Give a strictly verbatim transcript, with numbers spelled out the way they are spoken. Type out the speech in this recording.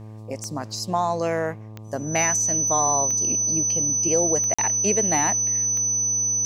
It's much smaller, the mass involved, you, you can deal with that. Even that,